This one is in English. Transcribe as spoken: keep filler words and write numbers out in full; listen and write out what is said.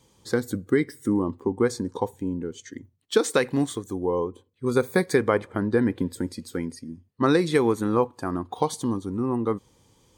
decided to break through and progress in the coffee industry. Just like most of the world, he was affected by the pandemic in twenty twenty. Malaysia was in lockdown and customers were no longer